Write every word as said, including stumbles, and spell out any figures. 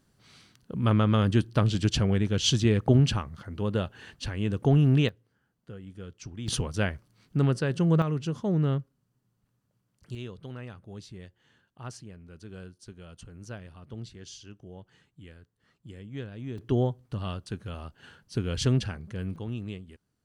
慢慢慢慢就当时就成为了一个世界工厂很多的产业的供应链的一个主力所在。那么在中国大陆之后呢，也有东南亚国协 A S E A N 的这个这个存在哈，东协十国也也越来越多的这个这个生产跟供应链也